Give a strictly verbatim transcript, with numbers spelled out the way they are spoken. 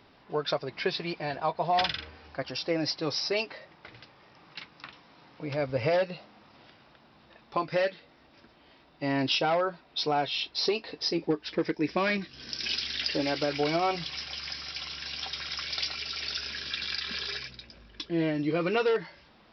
works off electricity and alcohol. Got your stainless steel sink. We have the head, pump head, and shower slash sink. Sink works perfectly fine. Turn that bad boy on. And you have another